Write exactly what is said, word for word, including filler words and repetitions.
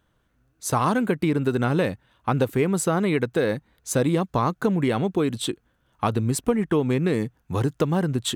சாரம் கட்டியிருந்ததுனால அந்த ஃபேமஸான இடத்த சரியா பாக்க முடியாம போயிருச்சு, அத மிஸ் பண்ணிட்டோமேனு வருத்தமா இருந்துச்சு.